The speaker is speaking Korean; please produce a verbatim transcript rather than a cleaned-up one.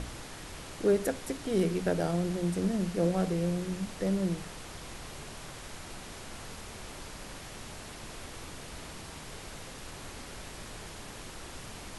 왜 짝짓기 얘기가 나오는지는 영화 내용 때문이에요.